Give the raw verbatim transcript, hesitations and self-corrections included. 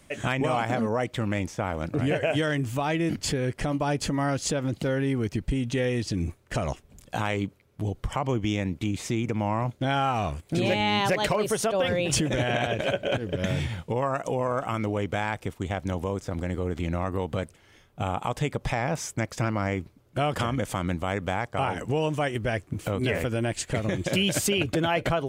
I know well, I have a right to remain silent. Right? You're, you're invited to come by tomorrow at seven thirty with your P Js and cuddle. I will probably be in D C tomorrow. No. Oh, yeah, is that code for something? Story. Too bad. Too bad. Or, or on the way back, if we have no votes, I'm going to go to the inaugural. But uh, I'll take a pass next time I okay. come. If I'm invited back. I'll... All right, we'll invite you back okay. for the next cuddling. D C, deny cuddle.